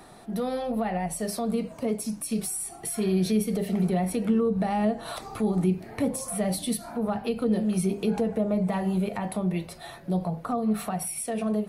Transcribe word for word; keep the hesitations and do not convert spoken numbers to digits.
Donc voilà, ce sont des petits tips. J'ai essayé de faire une vidéo assez globale pour des petites astuces pour pouvoir économiser et te permettre d'arriver à ton but. Donc encore une fois, si ce genre de